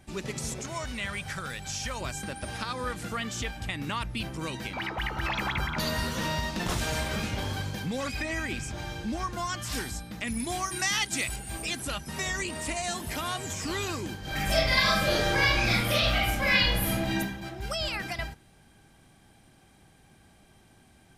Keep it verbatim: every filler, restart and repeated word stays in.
With extraordinary courage, show us that the power of friendship cannot be broken. More fairies, more monsters, and more magic! It's a fairy tale come true! To those who friend the Secret Springs!